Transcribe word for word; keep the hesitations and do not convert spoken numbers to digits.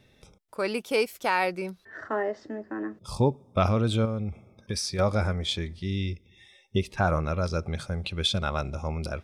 کلی کیف کردیم. خواهش میکنم. خب بهار جان، به سیاق همیشگی یک ترانه رو ازت میخوایم که به شنونده هامون در